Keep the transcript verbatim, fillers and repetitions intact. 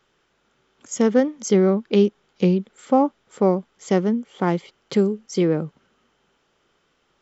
seven zero eight eight four four seven five two zero